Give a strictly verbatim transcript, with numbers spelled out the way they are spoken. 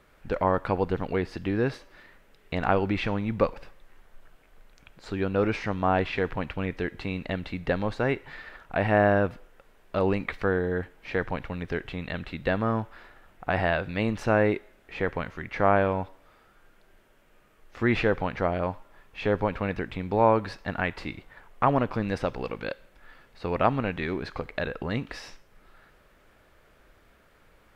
There are a couple different ways to do this, and I will be showing you both. So you'll notice from my SharePoint twenty thirteen M T demo site, I have a link for SharePoint twenty thirteen M T demo. I have main site, SharePoint free trial, free SharePoint trial, SharePoint twenty thirteen blogs, and I T. I want to clean this up a little bit. So what I'm going to do is click Edit Links.